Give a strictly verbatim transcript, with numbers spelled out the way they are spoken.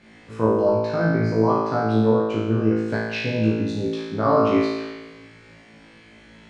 for a long time, because a lot of times in order to really affect change with these new technologies,